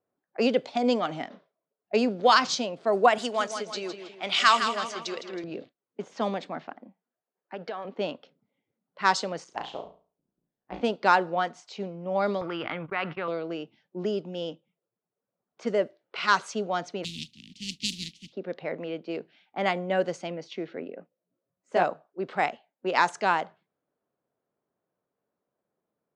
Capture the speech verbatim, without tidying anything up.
Are you depending on him? Are you watching for what he wants, he wants to do, to do and how, how he wants to do it through you? It's so much more fun. I don't think passion was special. I think God wants to normally and regularly lead me to the paths he wants me to he prepared me to do. And I know the same is true for you. So we pray. We ask God,